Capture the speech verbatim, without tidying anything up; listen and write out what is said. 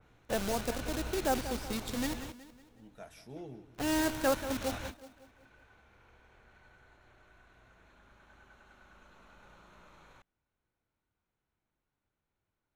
É bom até pra poder cuidar do seu sítio, né? Um cachorro? É, porque ela fica um pouco...